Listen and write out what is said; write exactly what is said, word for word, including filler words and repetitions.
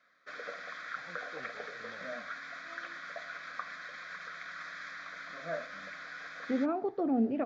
요즘 한국 돈은 일억